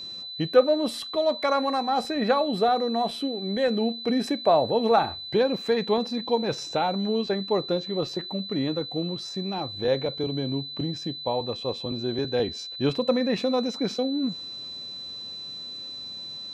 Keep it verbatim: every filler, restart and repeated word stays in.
Então vamos colocar a mão na massa e já usar o nosso menu principal. Vamos lá. Perfeito. Antes de começarmos, é importante que você compreenda como se navega pelo menu principal da sua Sony Z V dez. Eu estou também deixando na descrição um